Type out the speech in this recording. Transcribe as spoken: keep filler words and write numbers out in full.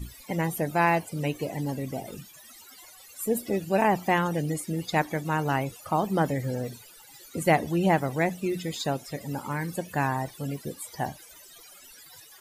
and I survived to make it another day. Sisters, what I have found in this new chapter of my life, called motherhood, is that we have a refuge or shelter in the arms of God when it gets tough.